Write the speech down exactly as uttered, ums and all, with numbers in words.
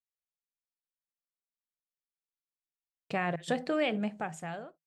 Claro, yo estuve el mes pasado.